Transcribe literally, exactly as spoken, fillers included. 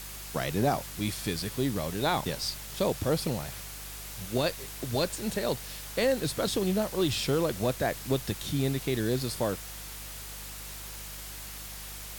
write it out. We physically wrote it out. Yes. So personal life, what what's entailed, and especially when you're not really sure like what that what the key indicator is as far as